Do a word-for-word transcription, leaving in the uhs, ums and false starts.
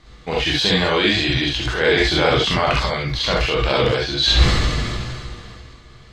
Once you've seen how easy it is to create Exadata smart client snapshot databases,